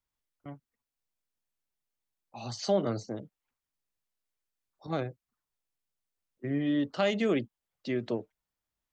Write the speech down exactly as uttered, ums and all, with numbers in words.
うん。あ、そうなんですね。はい。ええ、タイ料理っていうと